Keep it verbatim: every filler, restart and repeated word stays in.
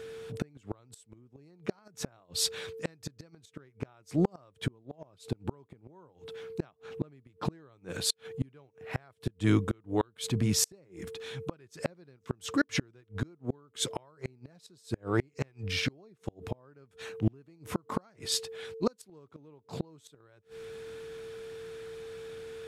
things run smoothly in God's house and to demonstrate God's love to a lost and broken world. Now, let me be clear on this. You don't have to do good works to be saved, but it's evident from Scripture that good works are a necessary and joyful part of living for Christ. Let's look a little closer at